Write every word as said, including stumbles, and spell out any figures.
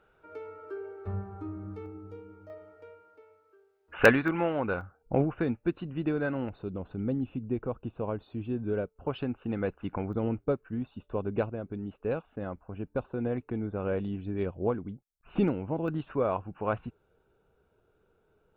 Salut tout le monde! On vous fait une petite vidéo d'annonce dans ce magnifique décor qui sera le sujet de la prochaine cinématique. On vous en montre pas plus, histoire de garder un peu de mystère. C'est un projet personnel que nous a réalisé Roi Louis. Sinon, vendredi soir, vous pourrez assister